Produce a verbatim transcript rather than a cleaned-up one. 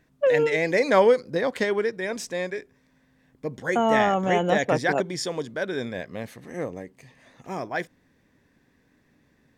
And and they know it. They okay with it. They understand it. But break oh, that. Man, break that. Because y'all up. could be so much better than that, man. For real. Like, oh, life.